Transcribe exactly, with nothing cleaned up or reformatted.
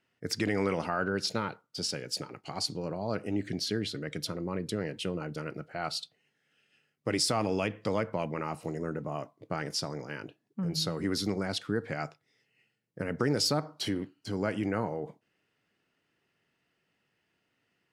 It's getting a little harder. It's not to say it's not impossible at all. And you can seriously make a ton of money doing it. Jill and I have done it in the past. But he saw the light, the light bulb went off when he learned about buying and selling land. Mm-hmm. And so he was in the last career path. And I bring this up to, to let you know